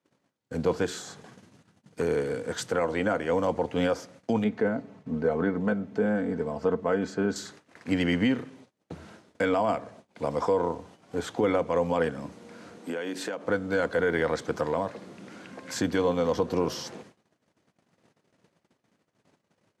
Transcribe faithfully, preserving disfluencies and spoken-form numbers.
Entonces, eh, extraordinaria, una oportunidad única de abrir mente y de conocer países y de vivir en la mar, la mejor escuela para un marino. Y ahí se aprende a querer y a respetar la mar. El sitio donde nosotros